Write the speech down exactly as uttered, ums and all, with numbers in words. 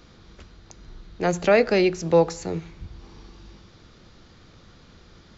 настройка икс бокса